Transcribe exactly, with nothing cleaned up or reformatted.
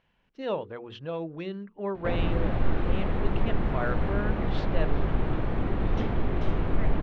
Still, there was no wind or rain, and the campfire burned steadily.